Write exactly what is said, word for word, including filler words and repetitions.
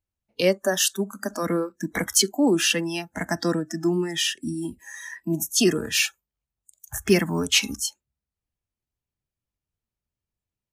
Это штука, которую ты практикуешь, а не про которую ты думаешь и медитируешь в первую очередь.